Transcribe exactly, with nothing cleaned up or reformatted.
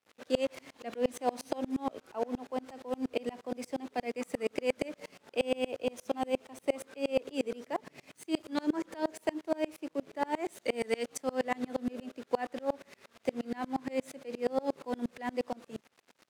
que la provincia de Osorno aún no cuenta con eh, las condiciones para que se decrete eh, eh, zona de escasez eh, hídrica. Sí, no hemos estado exentos de dificultades. Eh, de hecho, el año dos mil veinticuatro terminamos ese periodo con un plan de contingencia